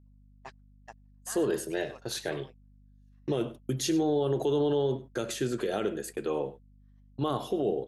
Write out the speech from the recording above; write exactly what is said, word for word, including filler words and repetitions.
楽だったかなそうですね。っていう私確かに。は思います。まあ、うちもあの子供の学習机あるんですけど、まあ、ほぼ